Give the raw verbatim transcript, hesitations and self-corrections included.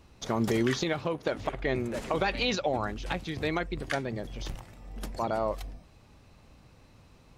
gonna be. We just need to hope that fucking. Oh, that is orange. Actually, they might be defending it just flat out.